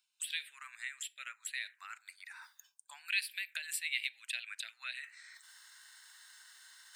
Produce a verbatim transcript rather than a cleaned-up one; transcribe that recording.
दूसरे फोरम है उस पर अब उसे एतबार नहीं रहा। कांग्रेस में कल से यही भूचाल मचा हुआ है।